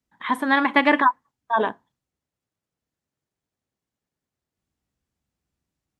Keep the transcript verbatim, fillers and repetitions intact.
حاسه ان انا محتاجه ارجع اشتغل.